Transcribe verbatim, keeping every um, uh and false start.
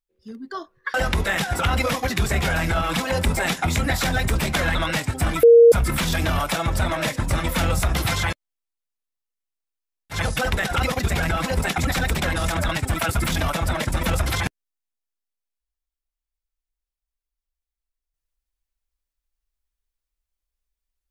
Here we go. So I don't give a fuck what you do, say girl, I know you a little too time. I be shooting that shot like two K, girl, like I'm next. Tell me something fresh, I know. Tell them I'm telling I'm next. Tell me follow something fresh, I know. I don't pull up that. I don't give a fuck what you do, say girl, I know. You a little too time. I be shooting that shot like two K, girl, I know. Tell them I'm next. Tell me follow something fresh, I know. Tell them I'm next. Tell me follow something fresh, I know.